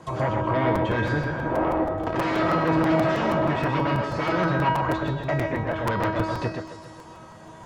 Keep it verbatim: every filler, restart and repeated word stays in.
Special call, Jason. From this point, you should remain silent and not question anything that we're about to stip.